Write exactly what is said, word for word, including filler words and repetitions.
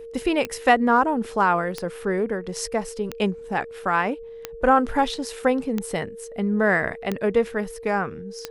The phoenix fed not on flowers or fruit or disgusting insect fry, but on precious frankincense and myrrh and odoriferous gums.